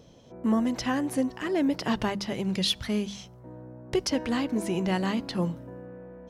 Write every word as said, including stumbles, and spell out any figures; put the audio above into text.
Momentan sind alle Mitarbeiter im Gespräch. Bitte bleiben Sie in der Leitung.